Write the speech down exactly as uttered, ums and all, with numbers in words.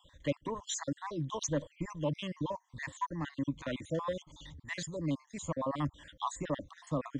que el Tour saldrá el dos de junio, domingo, de forma neutralizada desde Mendizabala hacia la Plaza de